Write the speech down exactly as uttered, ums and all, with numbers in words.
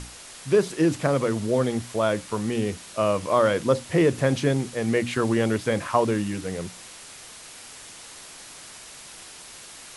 this is kind of a warning flag for me of, all right, let's pay attention and make sure we understand how they're using them.